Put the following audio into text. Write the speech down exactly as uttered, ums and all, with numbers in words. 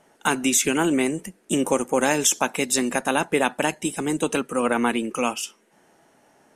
Addicionalment, incorporà els paquets en català per a pràcticament tot el programari inclòs.